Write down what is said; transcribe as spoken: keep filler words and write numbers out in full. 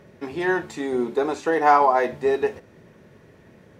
I'm here to demonstrate how I did